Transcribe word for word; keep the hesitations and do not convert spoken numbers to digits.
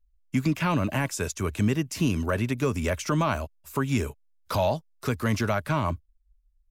you can count on access to a committed team ready to go the extra mile for you. Call, click Grainger dot com,